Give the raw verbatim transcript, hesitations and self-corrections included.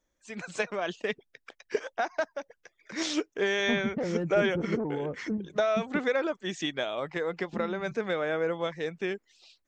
Si no se vale. Eh, no, Vete yo- su robot. no, prefiero la piscina, aunque, aunque probablemente me vaya a ver más gente.